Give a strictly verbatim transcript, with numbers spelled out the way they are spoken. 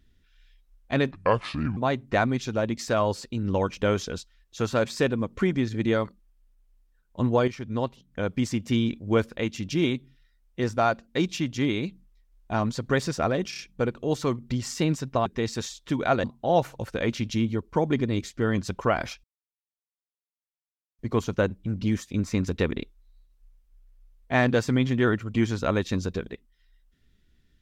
And it actually might damage the Leydig cells in large doses. So as I've said in my previous video on why you should not uh, P C T with H E G, is that H E G um, suppresses L H, but it also desensitizes to L H. Off of the H E G, you're probably going to experience a crash because of that induced insensitivity. And as I mentioned here, it reduces L H sensitivity.